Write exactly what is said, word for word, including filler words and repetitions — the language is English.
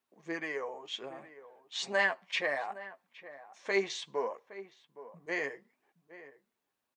videos, uh, Snapchat, Facebook, Facebook, big, big.